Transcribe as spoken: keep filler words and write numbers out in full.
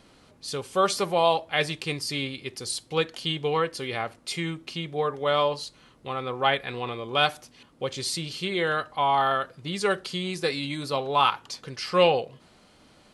So first of all, as you can see, it's a split keyboard. So you have two keyboard wells, one on the right and one on the left. What you see here are, these are keys that you use a lot. Control,